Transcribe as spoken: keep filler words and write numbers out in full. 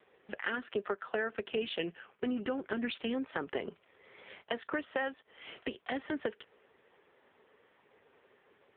of asking for clarification when you don't understand something. As Chris says, the essence of